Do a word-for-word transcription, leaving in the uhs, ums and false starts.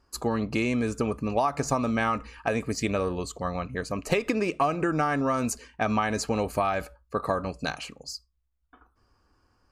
scoring game is done with Milakis on the mound. I think we see another low scoring one here. So I'm taking the under nine runs at minus one oh five for Cardinals Nationals.